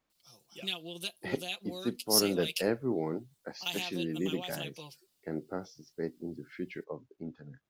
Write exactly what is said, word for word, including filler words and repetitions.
Oh, yeah. Now, will that will that work? It's important Say, that like, everyone, especially little guys, can participate in the future of the internet.